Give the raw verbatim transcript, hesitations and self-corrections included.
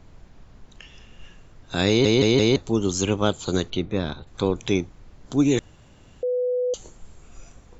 А я буду взрываться на тебя, то ты будешь